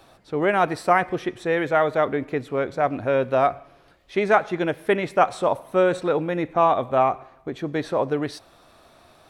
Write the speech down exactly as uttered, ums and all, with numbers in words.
So we're in our discipleship series. I was out doing kids' works, I haven't heard that. She's actually going to finish that sort of first little mini part of that, which will be sort of the